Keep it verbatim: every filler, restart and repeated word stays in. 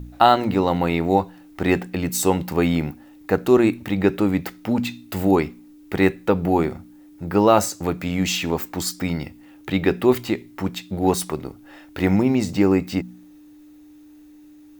ангела моего пред лицом Твоим, который приготовит путь Твой пред Тобою, глас вопиющего в пустыне. Приготовьте путь Господу, прямыми сделайте